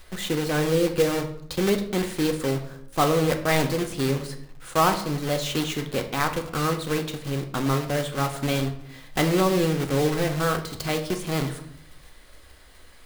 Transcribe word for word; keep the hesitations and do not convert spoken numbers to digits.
She was only a girl, timid and fearful, following at Brandon's heels, frightened lest she should get out of arm's reach of him among those rough men, and longing with all her heart to take his hand.